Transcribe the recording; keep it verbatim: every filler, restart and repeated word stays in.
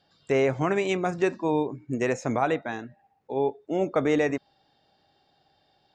ते हुण भी मस्जिद को जेरे संभाले पैन ओ ऊँ कबीले दी